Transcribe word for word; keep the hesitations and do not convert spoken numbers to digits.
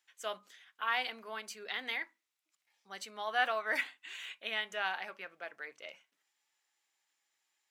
So I am going to end there, let you mull that over, and uh, I hope you have a better Brave day.